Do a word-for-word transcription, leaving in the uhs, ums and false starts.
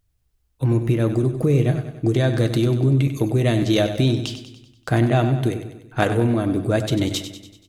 Omupiira gurikwera guri ahagati y'ogundi ogw'erangi ya pinki kandi aha mutwe hariho omwambi gwa kinekye.